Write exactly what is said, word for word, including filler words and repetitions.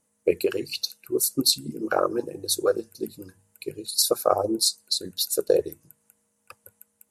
Bei Gericht durften sie im Rahmen eines ordentlichen Gerichtsverfahrens selbst verteidigen.